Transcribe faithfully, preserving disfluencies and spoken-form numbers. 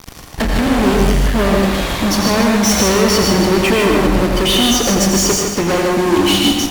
Inspiring stories of individual practitioners and specific development nations.